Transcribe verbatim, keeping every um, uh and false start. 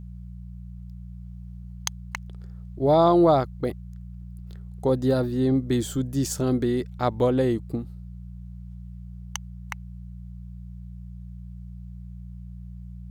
Wa wakpen kodia vie besu disan be abole ikun.